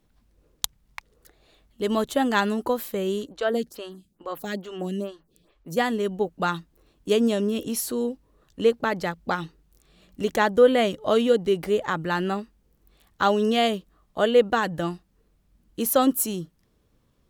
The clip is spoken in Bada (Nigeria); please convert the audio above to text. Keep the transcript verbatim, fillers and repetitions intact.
Lemɔ́túɛ ŋanú kɔ́ fɛ́yí jɔ́lɛkyɛ mbɔfá jumɔnɛ́ vyá lébokpa yɛ́nyɛmíé ísú lékpajakpa likadólɛ́ ɔ́yɔ degré ablanɔ́ awunyɛ́ ɔ́lɛ́badɔ́ isɔ́ntí